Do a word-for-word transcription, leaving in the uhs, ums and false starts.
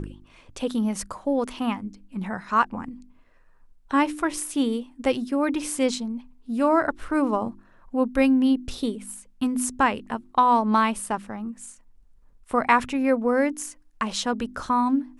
taking his cold hand in her hot one. "I foresee that your decision, your approval, will bring me peace in spite of all my sufferings. For after your words, I shall be calm,